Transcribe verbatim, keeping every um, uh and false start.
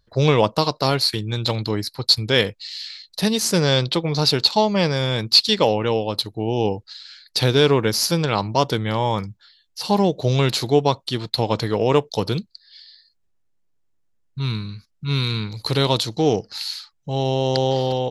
공을 왔다 갔다 할 수 있는 정도의 스포츠인데, 테니스는 조금 사실 처음에는 치기가 어려워가지고, 제대로 레슨을 안 받으면 서로 공을 주고받기부터가 되게 어렵거든? 음, 음, 그래가지고, 어,